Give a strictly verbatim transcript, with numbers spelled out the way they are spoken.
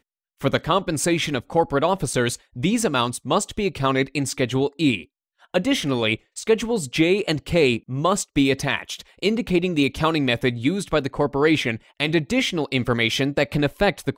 For the compensation of corporate officers, these amounts must be accounted in Schedule E. Additionally, Schedules J and K must be attached, indicating the accounting method used by the corporation and additional information that can affect the